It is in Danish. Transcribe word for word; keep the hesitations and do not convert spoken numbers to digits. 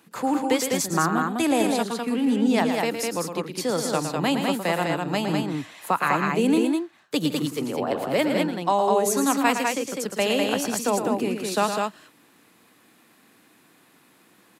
Cool Business Mama, det lavede så på hylden i nioghalvfems, hvor du debuterede som romanforfatter med romanen For egen vinding. Det gik fuldstændig over al forventning, og siden har du faktisk ikke set dig tilbage, og sidste år udgav du så